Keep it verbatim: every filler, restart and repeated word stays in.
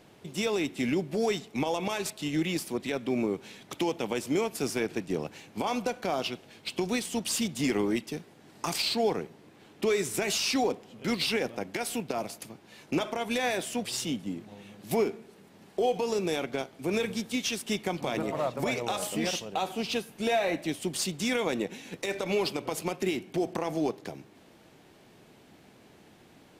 Делаете, любой маломальский юрист, вот я думаю, кто-то возьмется за это дело, вам докажет, что вы субсидируете офшоры. То есть за счет бюджета государства, направляя субсидии в облэнерго, в энергетические компании, вы осу осуществляете субсидирование, это можно посмотреть по проводкам.